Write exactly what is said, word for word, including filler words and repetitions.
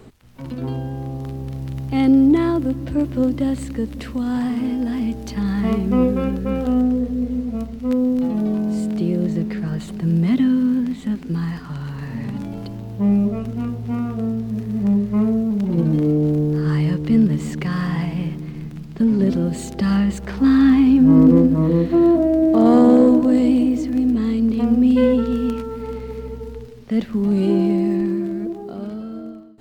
And now the purple dusk of twilight time steals across the meadows of my heart. High up in the sky, the little stars climb, always reminding me that we're